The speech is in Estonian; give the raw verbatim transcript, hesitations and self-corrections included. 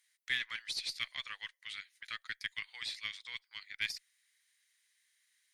Bill valmistas ta adrakorpuse, mida hakati kolhoosis lausa tootma ja testima.